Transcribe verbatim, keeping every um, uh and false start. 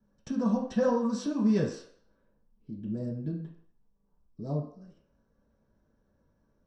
"To the Hotel Vesuvius," he demanded loudly.